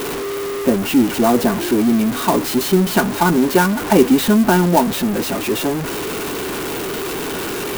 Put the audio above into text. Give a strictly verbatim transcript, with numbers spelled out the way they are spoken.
本剧主要讲述一名好奇心像发明家爱迪生般旺盛的小学生，